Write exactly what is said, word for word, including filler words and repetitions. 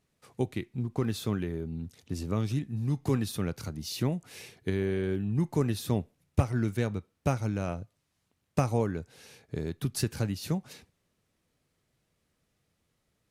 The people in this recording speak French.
Ok, nous connaissons les, les évangiles, nous connaissons la tradition, euh, nous connaissons par le verbe, par la parole, euh, toutes ces traditions.